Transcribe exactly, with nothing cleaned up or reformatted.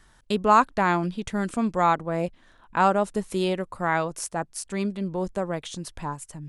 A block down, he turned from Broadway, out of the theater crowds that streamed in both directions past him.